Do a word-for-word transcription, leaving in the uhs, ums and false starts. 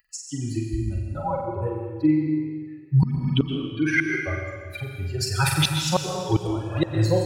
Si nous écoutez maintenant, elle voudrait écouter Goutte d'eau de cheveux. Ça me fait plaisir, c'est rafraîchissant. Autant, il y a raison.